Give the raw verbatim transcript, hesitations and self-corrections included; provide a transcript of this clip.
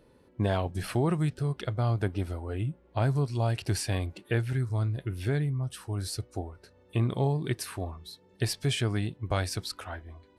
Now, before we talk about the giveaway, I would like to thank everyone very much for the support in all its forms, especially by subscribing.